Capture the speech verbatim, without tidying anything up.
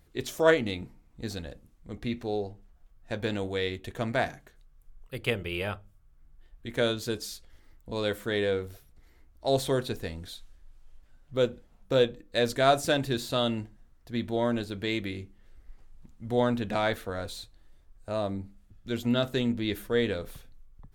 It's frightening, isn't it, when people have been away to come back? It can be, yeah. Because it's, well, they're afraid of all sorts of things. But but as God sent his son to be born as a baby, born to die for us, um, there's nothing to be afraid of.